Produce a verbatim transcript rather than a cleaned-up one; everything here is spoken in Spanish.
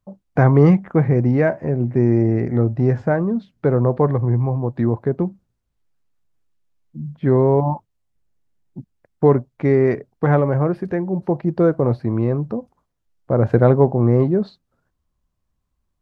También escogería el de los diez años, pero no por los mismos motivos que tú. Yo, porque, pues a lo mejor sí tengo un poquito de conocimiento para hacer algo con ellos,